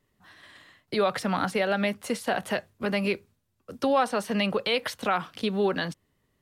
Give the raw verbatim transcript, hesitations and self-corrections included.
juoksemaan siellä metsissä. Että se jotenkin tuo se niin kuin ekstra kivuuden